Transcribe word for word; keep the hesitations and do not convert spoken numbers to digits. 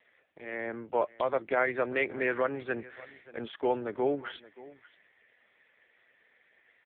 Um, but other guys are making their runs and, and scoring the goals.